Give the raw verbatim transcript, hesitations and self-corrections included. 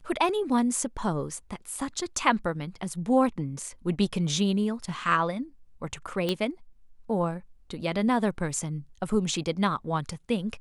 Could anyone suppose that such a temperament as Wharton's would be congenial to Hallin, or to Craven, or to yet another person of whom she did not want to think,